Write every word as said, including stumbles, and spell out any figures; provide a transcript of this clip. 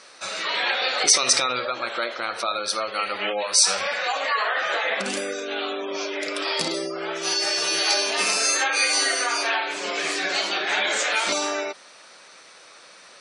This one's kind of about my great-grandfather as well, going to war, so...